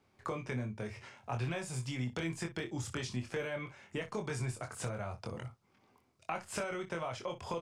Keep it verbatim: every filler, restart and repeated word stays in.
kontinentech a dnes sdílí principy úspěšných firem jako business akcelerátor. Akcelerujte váš obchod